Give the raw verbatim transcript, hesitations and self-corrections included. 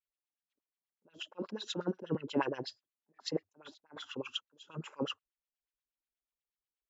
Les plantes són altes mitjanes, excepte els nassos, que són foscos.